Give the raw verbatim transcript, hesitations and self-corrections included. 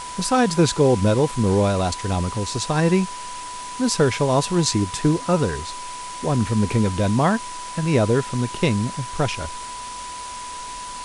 Besides this gold medal from the Royal Astronomical Society, Miss Herschel also received two others, one from the King of Denmark and the other from the King of Prussia.